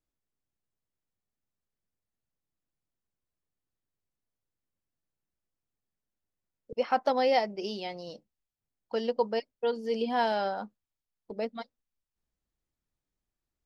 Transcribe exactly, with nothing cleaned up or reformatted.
دي حاطة مية قد ايه يعني؟ كل كوباية رز ليها كوباية مية؟